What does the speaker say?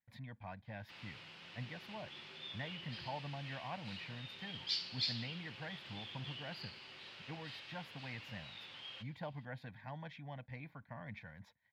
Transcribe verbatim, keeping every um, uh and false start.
It's in your podcast queue. And guess what? Now you can call them on your auto insurance too with the Name Your Price tool from Progressive. It works just the way it sounds. You tell Progressive how much you want to pay for car insurance,